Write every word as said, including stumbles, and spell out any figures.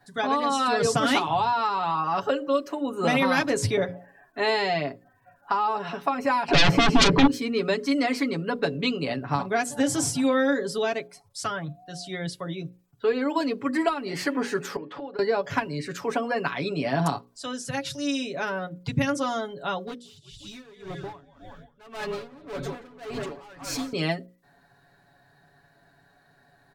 Rabbit is your sign? 有不少啊，很多兔子。Many rabbits here. 哎，好，放下手，谢谢，恭喜你们，今年是你们的本命年哈。Congrats, this is your zodiac sign. This year is for you. 所以，如果你不知道你是不是属兔的，就要看你是出生在哪一年哈。So it's actually um, depends on uh, which year you were born. 那么你如果出生在一九二七年。